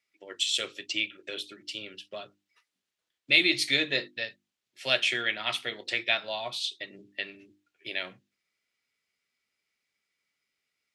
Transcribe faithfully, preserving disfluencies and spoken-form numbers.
people are just so fatigued with those three teams. But maybe it's good that that Fletcher and Osprey will take that loss and and you know